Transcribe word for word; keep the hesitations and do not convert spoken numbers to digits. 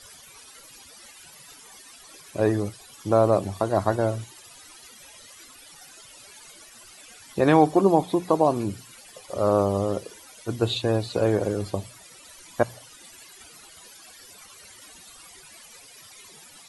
ايوه. لا لا، حاجة حاجة. يعني هو كله مبسوط طبعا. آه الدشاش، ايوه ايوه صح.